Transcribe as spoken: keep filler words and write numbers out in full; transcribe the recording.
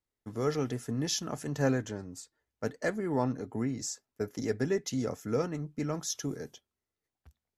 controversial definition of intelligence, but everyone agrees that the ability of learning belongs to it.